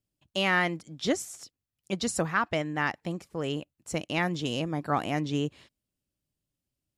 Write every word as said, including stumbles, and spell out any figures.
And just it just so happened that thankfully to Angie, my girl Angie,